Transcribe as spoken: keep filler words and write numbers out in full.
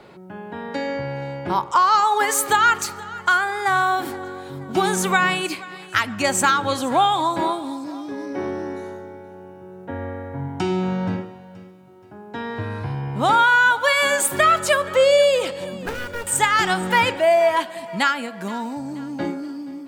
I always thought our love was right. I guess I was wrong. Always thought you'd be by my side of baby. Now you're gone.